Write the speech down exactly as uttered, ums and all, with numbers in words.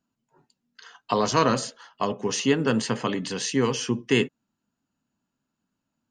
Aleshores, el quocient d'encefalització s'obté.